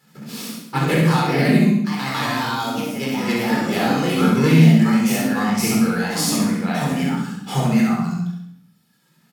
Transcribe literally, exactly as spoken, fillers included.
I get copywriting. I have if, if, if, yeah, yeah, verbally and writing it on paper as something that I hone in on. Hone in on.